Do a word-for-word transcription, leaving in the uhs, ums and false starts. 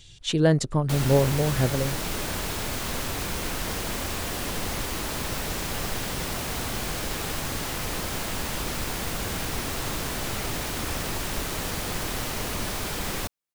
She leant upon him more and more heavily.